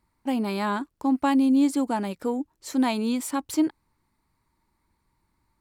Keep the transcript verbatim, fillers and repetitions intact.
रायनाया कम्पानिनि जौगानायखौ सुनायनि साबसिन